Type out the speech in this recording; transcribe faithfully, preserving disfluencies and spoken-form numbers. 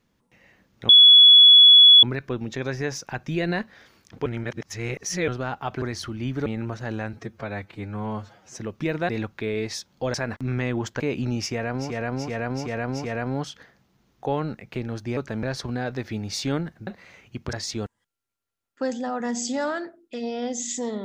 No, hombre, pues muchas gracias a ti, Ana. Bueno, se, se nos va a hablar sobre su libro también más adelante para que no se lo pierda, de lo que es Hora Sana. Me gustaría que iniciáramos, iniciáramos, iniciáramos, iniciáramos, iniciáramos con que nos diera también una definición y pues oración. Pues la oración es